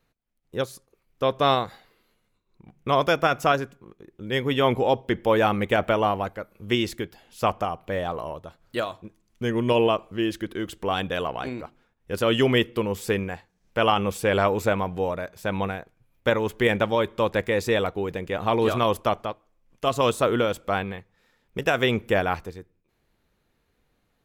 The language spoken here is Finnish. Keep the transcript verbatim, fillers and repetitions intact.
Jos tota, no otetaan, että saisit niin kuin jonkun oppipojan, mikä pelaa vaikka viisikymmentä sata P L O:ta. Joo. Niin kuin nolla viisikymmentäyksi blindeilla vaikka. Mm. Ja se on jumittunut sinne, pelannut siellä useamman vuoden, semmoinen peruspientä voittoa tekee siellä kuitenkin, haluaisi Joo. nousta ta- tasoissa ylöspäin, niin mitä vinkkejä lähtisit